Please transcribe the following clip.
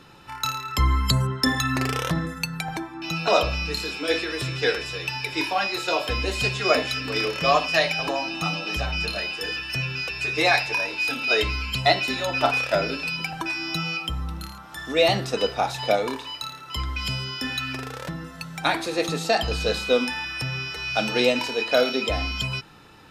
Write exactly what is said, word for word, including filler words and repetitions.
Hello, this is Mercury Security. If you find yourself in this situation where your GuardTech alarm panel is activated, to deactivate, simply enter your passcode, re-enter the passcode, act as if to set the system, and re-enter the code again.